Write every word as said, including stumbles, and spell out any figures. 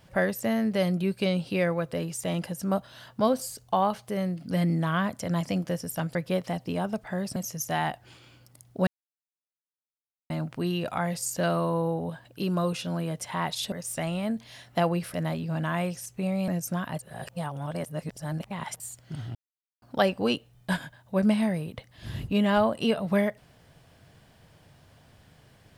person, then you can hear what they're saying. Because mo- most often than not, and I think this is some forget that the other person is that when we are so emotionally attached to what we're saying that we feel that you and I experience, it's not as a, yeah, well, it's the yes. Mm-hmm. Like we, we're married, you know, we're